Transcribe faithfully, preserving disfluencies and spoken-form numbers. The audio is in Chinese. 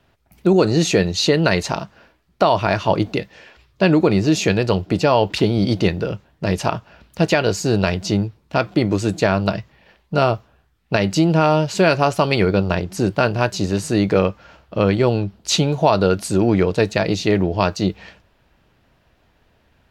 如果你是选鲜奶茶，倒还好一点，但如果你是选那种比较便宜一点的奶茶，它加的是奶精，它并不是加奶。那奶精它虽然它上面有一个奶字，但它其实是一个呃用氢化的植物油再加一些乳化剂。